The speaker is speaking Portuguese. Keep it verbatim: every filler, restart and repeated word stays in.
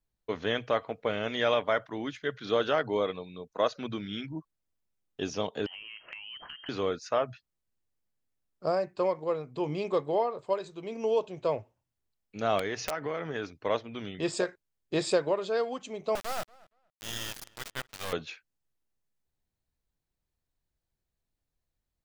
Tô vendo, tô acompanhando e ela vai pro último episódio agora, no, no próximo domingo. Eles vão, eles vão episódio, sabe? Ah, então agora, domingo agora, fora esse domingo, no outro então. Não, esse é agora mesmo, próximo domingo. Esse, é- esse agora já é o último então. Episódio.